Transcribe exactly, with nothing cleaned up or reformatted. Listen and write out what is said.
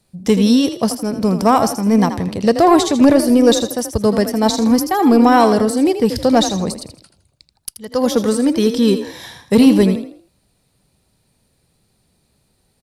дві основ... ну, два основні напрямки. Для того, щоб ми розуміли, що це сподобається нашим гостям, ми мали розуміти, хто наші гості. Для того, щоб розуміти, який рівень